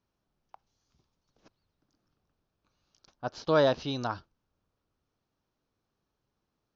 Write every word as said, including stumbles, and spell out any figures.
отстой афина